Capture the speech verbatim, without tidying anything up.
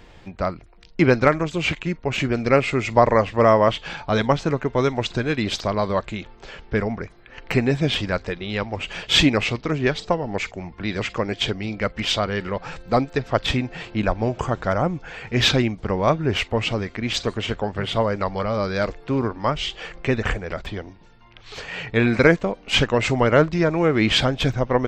tal. Y vendrán nuestros equipos y vendrán sus barras bravas, además de lo que podemos tener instalado aquí. Pero hombre, ¿qué necesidad teníamos si nosotros ya estábamos cumplidos con Echeminga, Pisarello, Dante Fachin y la monja Caram, esa improbable esposa de Cristo que se confesaba enamorada de Artur Mas? ¡Qué degeneración! El reto se consumará el día nueve y Sánchez ha prometido